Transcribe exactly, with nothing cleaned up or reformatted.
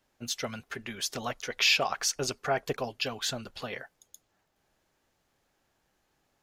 instrument produced electric shocks as a practical joke on the player.